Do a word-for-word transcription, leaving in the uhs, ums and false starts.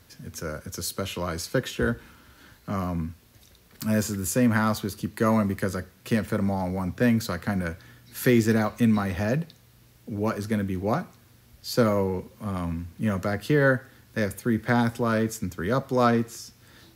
It's a, it's a specialized fixture. Um, and this is the same house. We just keep going because I can't fit them all in one thing. So I kind of phase it out in my head, what is going to be what. So, um, you know, back here, they have three path lights and three up lights.